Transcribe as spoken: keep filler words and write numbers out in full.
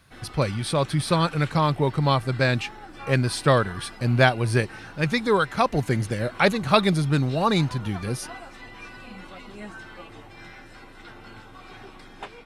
Let's play. You saw Toussaint and Okonkwo come off the bench and the starters, and that was it. And I think there were a couple things there. I think Huggins has been wanting to do this.